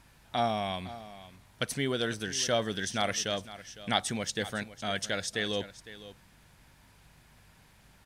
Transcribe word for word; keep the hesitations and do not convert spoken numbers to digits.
Um, but to me, whether there's, there's shove or there's not a shove, not too much different. Uh, just got to stay low.